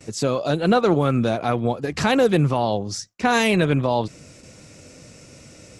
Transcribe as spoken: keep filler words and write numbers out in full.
So an- another one that I want that kind of involves, kind of involves